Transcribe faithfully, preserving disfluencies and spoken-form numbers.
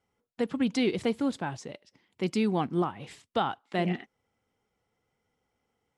they probably do, if they thought about it, they do want life, but then yeah.